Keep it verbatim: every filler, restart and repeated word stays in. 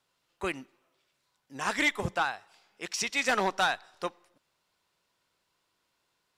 कोई नागरिक होता है, एक सिटीजन होता है, तो